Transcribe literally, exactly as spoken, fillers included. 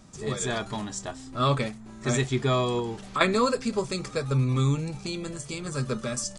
It's uh, bonus stuff. Oh, okay. Because right. if you go... I know that people think that the moon theme in this game is like the best